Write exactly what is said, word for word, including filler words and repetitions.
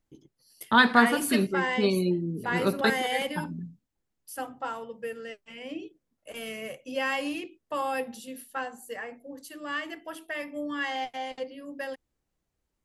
Ai, passa Aí você assim, porque faz, faz eu o tô aéreo interessada. São Paulo, Belém, é, e aí pode fazer, aí curte lá e depois pega um aéreo Belém.